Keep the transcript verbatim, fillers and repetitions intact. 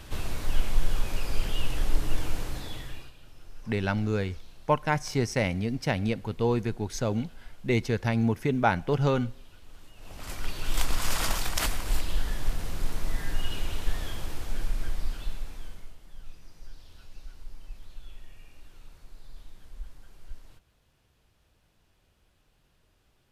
Để làm người, podcast chia sẻ những trải nghiệm của tôi về cuộc sống để trở thành một phiên bản tốt hơn.